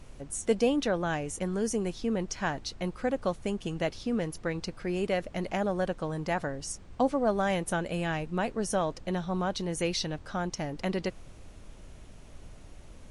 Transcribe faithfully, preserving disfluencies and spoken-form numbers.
The danger lies in losing the human touch and critical thinking that humans bring to creative and analytical endeavors. Over-reliance on A I might result in a homogenization of content and a